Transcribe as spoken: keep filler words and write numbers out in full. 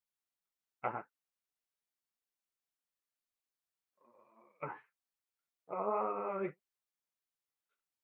Ajá. Ay.